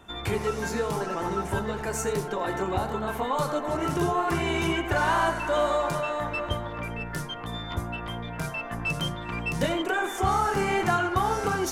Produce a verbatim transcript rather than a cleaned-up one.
Che delusione quando in fondo al cassetto hai trovato una foto con il tuo ritratto. Dentro e fuori dal mondo